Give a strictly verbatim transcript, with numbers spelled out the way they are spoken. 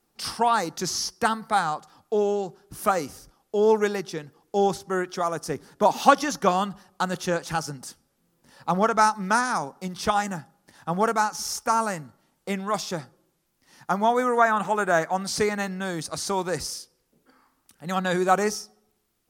tried to stamp out all faith, all religion, all spirituality. But Hodger's gone and the church hasn't. And what about Mao in China? And what about Stalin in Russia? And while we were away on holiday on C N N News, I saw this. Anyone know who that is?